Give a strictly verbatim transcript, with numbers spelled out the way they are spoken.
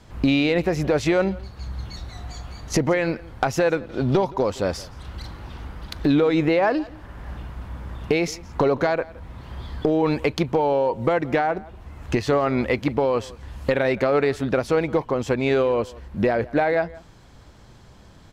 Y en esta situación se pueden hacer dos cosas. Lo ideal es colocar un equipo BirdGuard, que son equipos erradicadores ultrasónicos con sonidos de aves plaga.